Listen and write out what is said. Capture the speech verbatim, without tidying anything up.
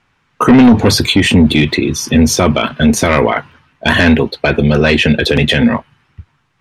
Criminal prosecution duties in Sabah and Sarawak are handled by the Malaysian Attorney General.